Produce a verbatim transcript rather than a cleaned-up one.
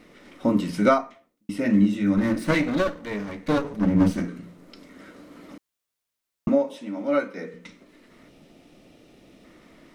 本日がにせんにじゅうよねん最後の礼拝となります。も主に守られて